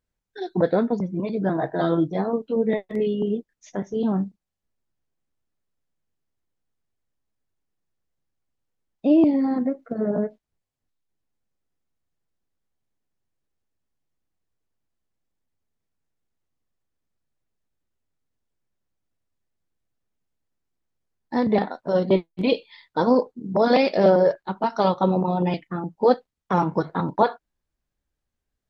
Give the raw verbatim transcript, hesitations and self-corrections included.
Kebetulan posisinya juga nggak terlalu jauh tuh dari stasiun. Iya, deket. Ada. Eh, jadi kamu boleh, eh, apa, kalau kamu mau naik angkut, angkut angkot